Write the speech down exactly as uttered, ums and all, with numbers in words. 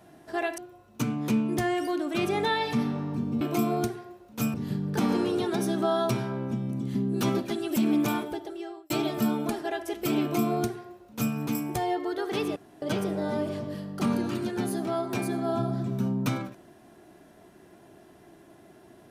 Да, я буду врединой, как ты меня называл. Нет, это не временно, в этом я уверена. Мой характер перебор. Да, я буду вреден, врединой, как ты меня называл, называл.